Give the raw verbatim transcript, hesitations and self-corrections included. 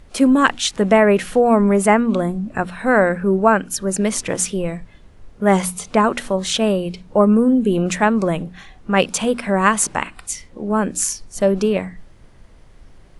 too much the buried form resembling of her who once was mistress here, lest doubtful shade or moonbeam trembling might take her aspect once so dear.